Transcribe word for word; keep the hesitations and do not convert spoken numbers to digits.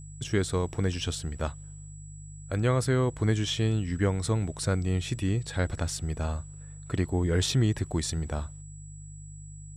주에서 보내주셨습니다. 안녕하세요. 보내주신 유병성 목사님 씨디 잘 받았습니다. 그리고 열심히 듣고 있습니다.